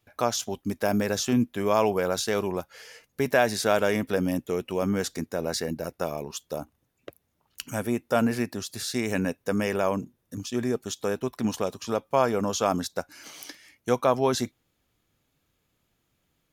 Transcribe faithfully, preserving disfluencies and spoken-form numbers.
kasvut, mitä meillä syntyy alueella, seudulla, pitäisi saada implementoitua myöskin tällaiseen data-alustaan. Mä viittaan esityisesti siihen, että meillä on esimerkiksi yliopistoilla ja tutkimuslaitoksilla paljon osaamista, joka voisi